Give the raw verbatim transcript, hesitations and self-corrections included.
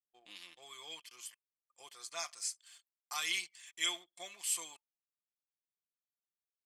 ou, uhum. ou em outros, outras datas, aí eu, como sou